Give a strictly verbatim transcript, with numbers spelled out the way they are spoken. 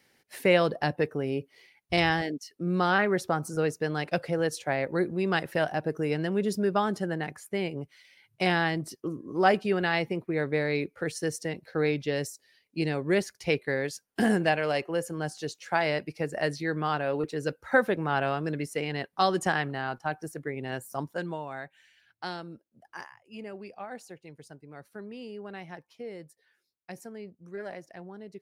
failed epically. And my response has always been like, okay, let's try it. We're, we might fail epically. And then we just move on to the next thing. And like you and I, I think we are very persistent, courageous, you know, risk takers that are like, listen, let's just try it, because as your motto, which is a perfect motto, I'm going to be saying it all the time now, talk to Sabrina, something more. Um, I, you know, we are searching for something more. For me, when I had kids, I suddenly realized I wanted to